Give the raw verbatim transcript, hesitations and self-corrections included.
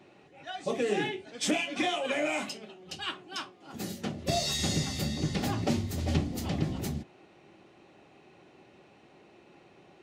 OK， 全跳来了。